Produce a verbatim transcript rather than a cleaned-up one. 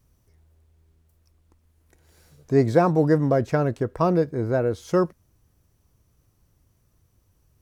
The example given by Chanakya Pandit is that a serpent